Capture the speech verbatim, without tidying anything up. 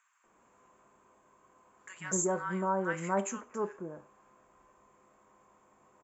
Да я знаю, нафиг что ты.